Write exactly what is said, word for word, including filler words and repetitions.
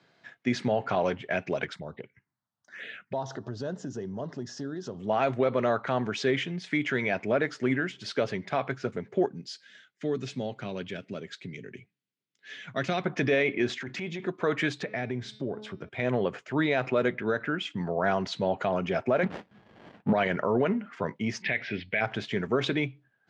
the Small College Athletics Market. Bosca Presents is a monthly series of live webinar conversations featuring athletics leaders discussing topics of importance for the small college athletics community. Our topic today is strategic approaches to adding sports with a panel of three athletic directors from around small college athletics: Ryan Irwin from East Texas Baptist University,